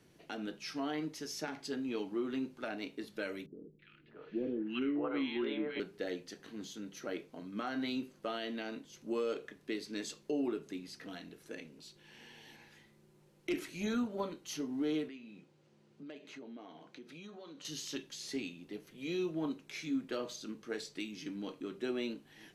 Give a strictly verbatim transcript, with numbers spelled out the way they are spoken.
And the trine to Saturn, your ruling planet, is very good. What a really, what a really good day to concentrate on money, finance, work, business, all of these kind of things. If you want to really make your mark, if you want to succeed, if you want kudos and prestige in what you're doing,